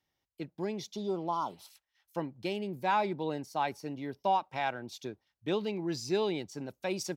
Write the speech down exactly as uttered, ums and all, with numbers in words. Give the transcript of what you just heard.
it brings to your life, from gaining valuable insights into your thought patterns to building resilience in the face of